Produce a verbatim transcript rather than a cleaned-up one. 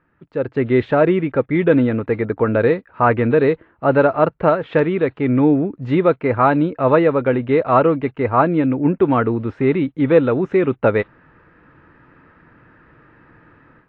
ಚರ್ಚೆಗೆ ಶಾರೀರಿಕ ಪೀಡನೆಯನ್ನು ತೆಗೆದುಕೊಂಡರೆ, ಹಾಗೆಂದರೆ ಅದರ ಅರ್ಥ ಶರೀರಕ್ಕೆ ನೋವು, ಜೀವಕ್ಕೆ ಹಾನಿ, ಅವಯವಗಳಿಗೆ ಆರೋಗ್ಯಕ್ಕೆ ಹಾನಿಯನ್ನು ಉಂಟುಮಾಡುವುದು ಸೇರಿ ಇವೆಲ್ಲವೂ ಸೇರುತ್ತವೆ.